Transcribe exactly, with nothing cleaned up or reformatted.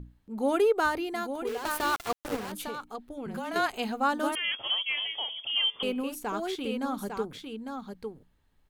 ગોળીબારીના ખુલાસા અપૂર્ણ છે. ઘણા અહેવાલો તેનું સાક્ષી ન હતું.